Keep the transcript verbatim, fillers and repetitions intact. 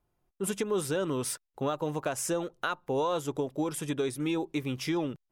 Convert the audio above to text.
Nos últimos anos, com a convocação após o concurso de dois mil e vinte e um,